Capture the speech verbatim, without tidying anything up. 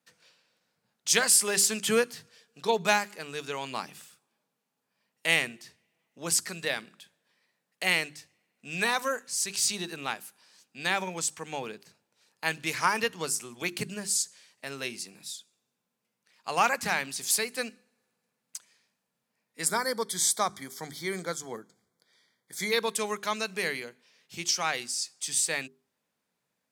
just listen to it, go back and live their own life, and was condemned and never succeeded in life, never was promoted, and behind it was wickedness and laziness. A lot of times, if Satan is not able to stop you from hearing God's word, if you're able to overcome that barrier, he tries to send